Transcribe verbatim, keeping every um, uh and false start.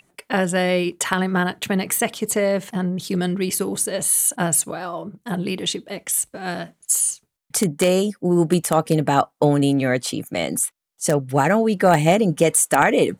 as a talent management executive and human resources as well, and leadership experts. Today, we will be talking about owning your achievements. So why don't we go ahead and get started?